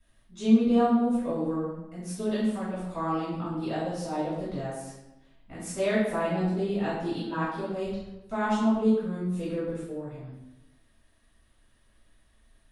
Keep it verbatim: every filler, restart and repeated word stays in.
Jimmie Dale moved over and stood in front of Carling on the other side of the desk, and stared silently at the immaculate, fashionably groomed figure before him.